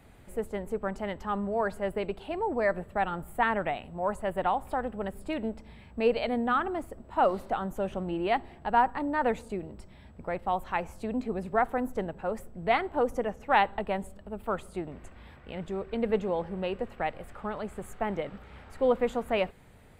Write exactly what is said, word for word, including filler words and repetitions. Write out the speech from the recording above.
Assistant Superintendent Tom Moore says they became aware of the threat on Saturday. Moore says it all started when a student made an anonymous post on social media about another student. The Great Falls High student who was referenced in the post then posted a threat against the first student. The individual who made the threat is currently suspended. School officials say a